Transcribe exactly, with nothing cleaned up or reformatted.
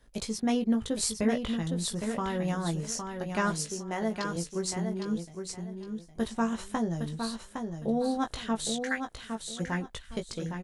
It is made not of spirit tones with fiery eyes, a ghastly melody of grisly music, but of our fellows, all that have strength without pity.